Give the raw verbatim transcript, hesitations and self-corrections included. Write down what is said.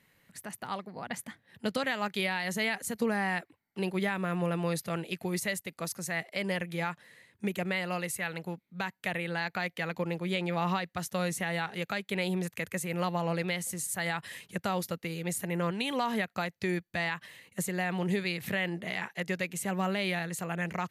tästä alkuvuodesta? No todellakin jää ja se, se tulee niin kuin jäämään mulle muistoon ikuisesti, koska se energia, mikä meillä oli siellä niin kuin bäkkärillä ja kaikkialla, kun niin kuin jengi vaan haippasi toisia ja, ja kaikki ne ihmiset, ketkä siinä lavalla oli messissä ja, ja taustatiimissä, niin ne on niin lahjakkaita tyyppejä ja silleen mun hyviä frendejä, että jotenkin siellä vaan leijaili sellainen rakkaus